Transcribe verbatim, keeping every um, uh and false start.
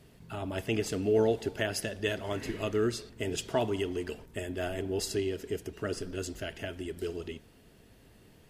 Um, I think it's immoral to pass that debt on to others, and it's probably illegal. And uh, and we'll see if, if the president does, in fact, have the ability.